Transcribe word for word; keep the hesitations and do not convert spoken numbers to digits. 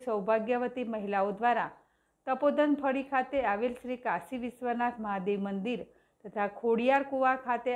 સૌભાગ્યવતી મહિલાઓ દ્વારા તપોધન ફળી ખાતે આવેલ શ્રી કાશી વિશ્વનાથ મહાદેવ મંદિર તથા ખોડિયાર કુવા ખાતે